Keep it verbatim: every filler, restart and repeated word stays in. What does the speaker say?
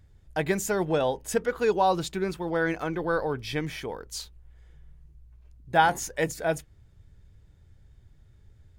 against their will, typically while the students were wearing underwear or gym shorts. That's it's that's